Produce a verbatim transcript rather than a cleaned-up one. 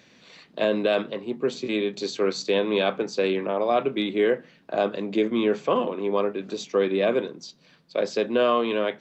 And um, and he proceeded to sort of stand me up and say, "You're not allowed to be here, um, and give me your phone." He wanted to destroy the evidence. So I said, "No, you know, I